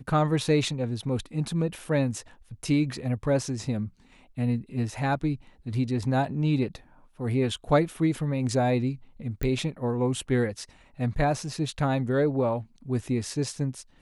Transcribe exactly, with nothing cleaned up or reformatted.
The conversation of his most intimate friends fatigues and oppresses him, and it is happy that he does not need it, for he is quite free from anxiety, impatient, or low spirits, and passes his time very well with the assistance